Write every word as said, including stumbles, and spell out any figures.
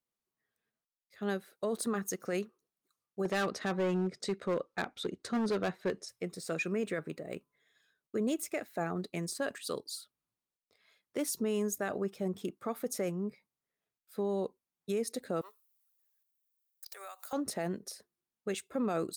kind of automatically, without having to put absolutely tons of effort into social media every day, we need to get found in search results. This means that we can keep profiting for years to come through our content, which promotes